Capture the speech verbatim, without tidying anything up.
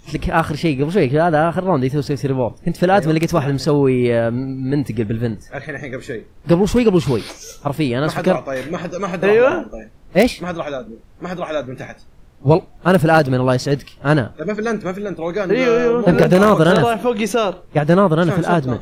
لك اخر شيء قبل شوي هذا اخر راوند يسوي سي ريبورت كنت في الادمن لقيت واحد مسوي منتقل بالفنت الحين الحين قبل شوي قبل شوي قبل شوي حرفيا انا فكرت طيب ما حد ما حد ايوه طيب ايش ما حد راح الادمن ما حد راح الادمن تحت والله انا في الادمن الله يسعدك انا ما في الانت ما في الانت روقان ايوه ايوه قاعد اناظر انا فوق يسار قاعد اناظر انا في الادمن